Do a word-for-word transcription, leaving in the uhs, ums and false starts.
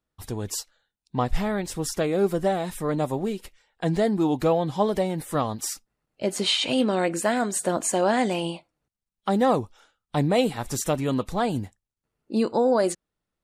Afterwards, my parents will stay over there for another week, and then we will go on holiday in France. It's a shame our exams start so early. I know. I may have to study on the plane. You always